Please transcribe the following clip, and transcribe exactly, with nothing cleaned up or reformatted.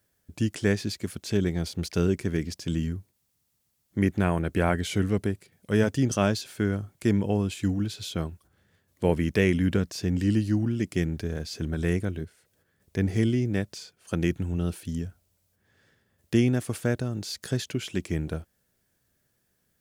De klassiske fortællinger, som stadig kan vækkes til live. Mit navn er Bjarke Sølverbæk, og jeg er din rejsefører gennem årets julesæson, hvor vi i dag lytter til en lille julelegende af Selma Lagerlöf, Den hellige nat fra nitten hundrede og fire. Det er en af forfatterens Kristuslegender.